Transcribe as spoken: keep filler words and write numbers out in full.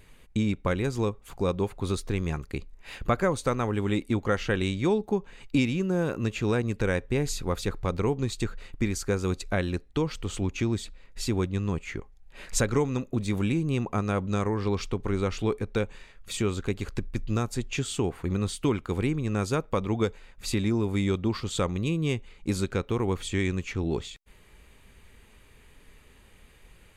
и полезла в кладовку за стремянкой. Пока устанавливали и украшали елку, Ирина начала, не торопясь, во всех подробностях пересказывать Алле то, что случилось сегодня ночью. С огромным удивлением она обнаружила, что произошло это все за каких-то пятнадцать часов. Именно столько времени назад подруга вселила в ее душу сомнение, из-за которого все и началось.